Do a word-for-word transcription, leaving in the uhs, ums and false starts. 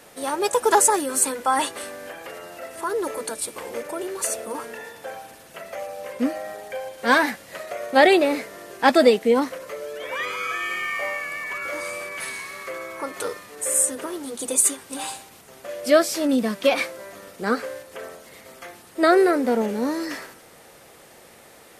やめてくださいよ先輩。ファンの子たちが怒りますよ。ん？ああ、悪いね。後で行くよ。ほんとすごい人気ですよね。女子にだけな。なんなんだろうな。